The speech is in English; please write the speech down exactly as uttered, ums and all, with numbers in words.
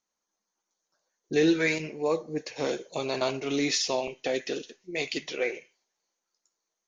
Lil Wayne worked with her on an unreleased song titled "Make It Rain".